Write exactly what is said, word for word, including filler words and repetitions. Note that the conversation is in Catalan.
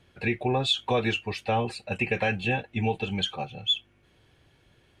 Matrícules, codis postals, etiquetatge i moltes més coses.